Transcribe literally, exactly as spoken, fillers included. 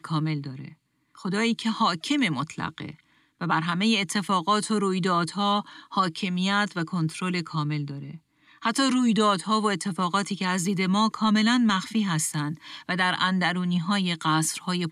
کامل داره. خدایی که حاکم مطلقه و بر همه اتفاقات و رویدادها حاکمیت و کنترل کامل داره. حتی رویدادها و اتفاقاتی که از دید ما کاملاً مخفی هستند و در اندرونی‌های قصرهای